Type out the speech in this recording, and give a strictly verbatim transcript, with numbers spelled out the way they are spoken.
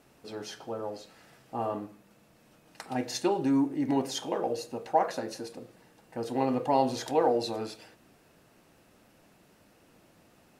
or sclerals. Um, I still do, even with sclerals, the peroxide system, because one of the problems with sclerals is